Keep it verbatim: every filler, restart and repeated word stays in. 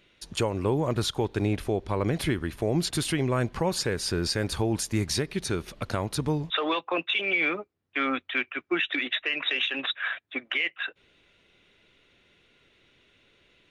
John Lowe underscored the need for parliamentary reforms to streamline processes and holds the executive accountable. So we'll continue to, to, to push to extend sessions to get